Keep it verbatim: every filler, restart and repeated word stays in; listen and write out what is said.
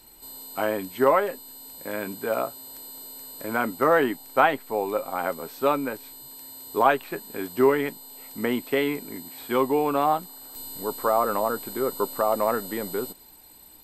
I enjoy it, and uh, and I'm very thankful that I have a son that likes it, is doing it, maintaining it, and still going on. We're proud and honored to do it. We're proud and honored to be in business.